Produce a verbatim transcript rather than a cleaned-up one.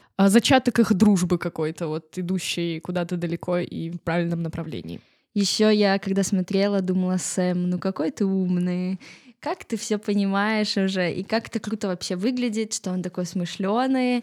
зачаток их дружбы какой-то, вот идущей куда-то далеко и в правильном направлении. Еще я, когда смотрела, думала: Сэм, ну какой ты умный, как ты все понимаешь уже, и как это круто вообще выглядит, что он такой смышленый,